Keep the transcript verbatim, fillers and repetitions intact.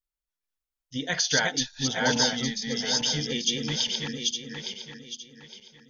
The extract was once used as pH imaging.